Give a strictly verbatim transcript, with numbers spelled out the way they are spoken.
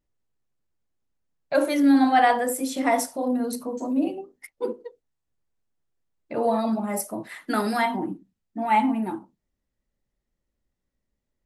Eu fiz meu namorado assistir High School Musical comigo. Eu amo High School. Não, não é ruim. Não é ruim, não.